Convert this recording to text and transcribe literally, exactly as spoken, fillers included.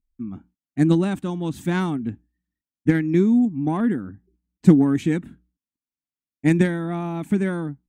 and the left almost found their new martyr to worship, and their uh, for their